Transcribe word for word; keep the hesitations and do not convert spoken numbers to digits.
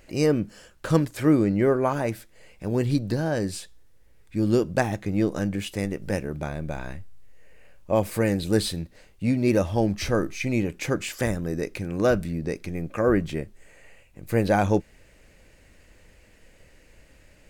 Him come through in your life. And when He does, you'll look back and you'll understand it better by and by. Oh, friends, listen, you need a home church. You need a church family that can love you, that can encourage you. And friends, I hope